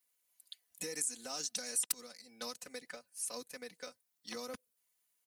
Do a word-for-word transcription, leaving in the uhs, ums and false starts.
There is a large diaspora in North America, South America, Europe.